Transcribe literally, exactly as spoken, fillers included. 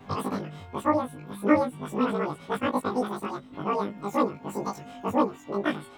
La resetencia, las fobias, las novias, las nuevas memorias, las partes perdidas de la historia, la gloria, el sueño, los intentos, los buenos, ventajas,